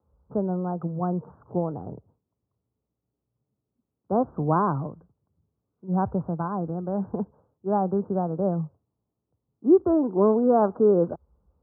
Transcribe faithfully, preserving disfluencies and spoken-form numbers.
and then like one school night. That's wild. You have to survive, Amber. You gotta do what you gotta do. You think when we have kids,